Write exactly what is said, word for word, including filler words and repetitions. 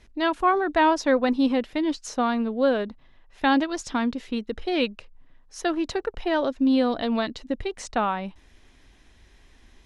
Now Farmer Bowser, when he had finished sawing the wood, found it was time to feed the pig. So he took a pail of meal and went to the pigsty.